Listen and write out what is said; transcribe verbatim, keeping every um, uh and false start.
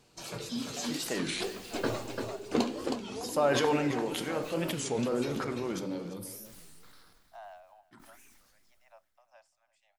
İşte sadece onun gibi oturuyor. Hatta bütün sondalyeleri kırdı o yüzden evde.